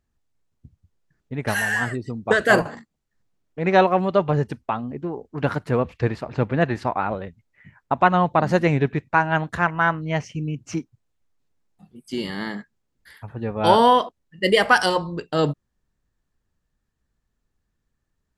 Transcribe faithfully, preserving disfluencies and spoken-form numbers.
Ini gampang banget sih sumpah. Kalau Bentar. ini kalau kamu tahu bahasa Jepang itu udah kejawab dari soal, jawabannya dari soal ini. Apa nama parasit yang hidup di tangan kanannya Shinichi? Ichi ya. Apa coba? Oh, tadi apa? eh, b- eh,